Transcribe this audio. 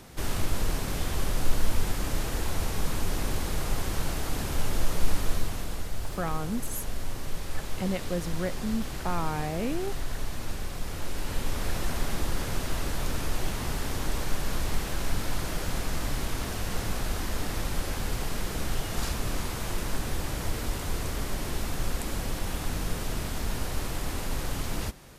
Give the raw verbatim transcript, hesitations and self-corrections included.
France, and it was written by